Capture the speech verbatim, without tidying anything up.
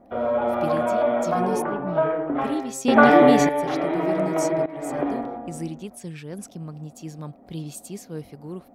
Впереди девяносто дней. Три весенних месяца, чтобы вернуть себе красоту и зарядиться женским магнетизмом, привести свою фигуру в